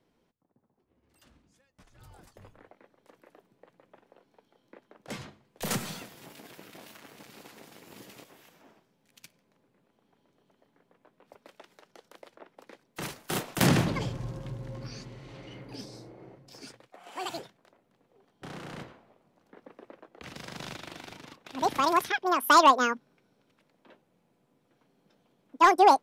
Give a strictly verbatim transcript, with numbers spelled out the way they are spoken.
Are they fighting? What's happening outside right now? Don't do it.